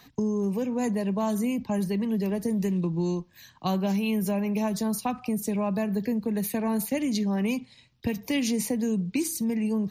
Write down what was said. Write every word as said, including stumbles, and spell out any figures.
ور و دربازی پرزمین و دولتن دن ببو آگاهی زاننگه جانس هاپکینز رابر دکن کل سران سری جهانی پرتر جسد و بیست میلیون